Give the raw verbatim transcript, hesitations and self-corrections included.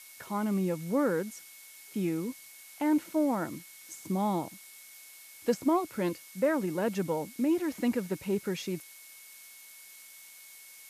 Economy of words, few, and form, small. The small print, barely legible, made her think of the paper she'd